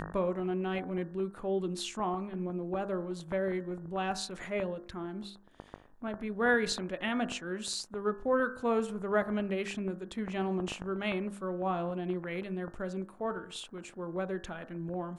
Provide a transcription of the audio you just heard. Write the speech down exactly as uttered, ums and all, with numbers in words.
boat on a night when it blew cold and strong, and when the weather was varied with blasts of hail at times, might be wearisome to amateurs, the reporter closed with the recommendation that the two gentlemen should remain for a while at any rate in their present quarters, which were weather-tight and warm.